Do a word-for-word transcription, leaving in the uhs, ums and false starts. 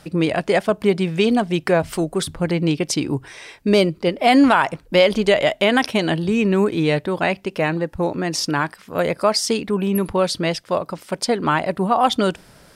ikke mere, og derfor bliver de ved, når vi gør fokus på det negative. Men den anden vej, med alle de der, jeg anerkender lige nu, Ea, du rigtig gerne vil på med en snak, og jeg kan godt se, du lige nu på at smaske for at fortælle mig, at du har også noget,